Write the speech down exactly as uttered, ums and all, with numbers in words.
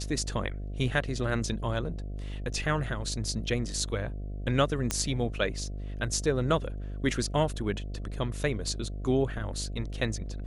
this time, he had his lands in Ireland, a townhouse in St James's Square, another in Seymour Place, and still another, which was afterward to become famous as Gore House in Kensington.